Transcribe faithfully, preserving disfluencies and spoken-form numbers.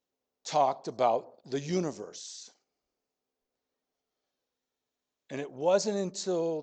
talked about the universe. And it wasn't until